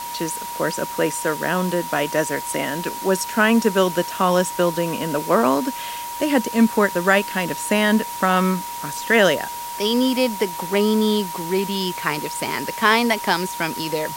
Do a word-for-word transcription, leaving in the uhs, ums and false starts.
which is, of course, a place surrounded by desert sand, was trying to build the tallest building in the world, they had to import the right kind of sand from Australia. They needed the grainy, gritty kind of sand, the kind that comes from either